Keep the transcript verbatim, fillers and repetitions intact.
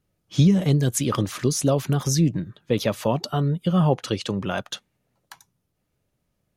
Hier ändert sie ihren Flusslauf nach Süden, welcher fortan ihre Hauptrichtung bleibt.